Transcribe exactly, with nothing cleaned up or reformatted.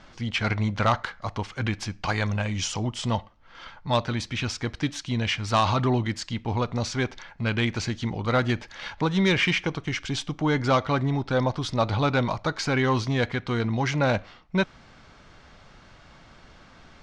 Černý drak, a to v edici Tajemné soucno. Máte-li spíše skeptický než záhadologický pohled na svět, nedejte se tím odradit. Vladimír Šiška totiž přistupuje k základnímu tématu s nadhledem a tak seriózně, jak je to jen možné. Ne-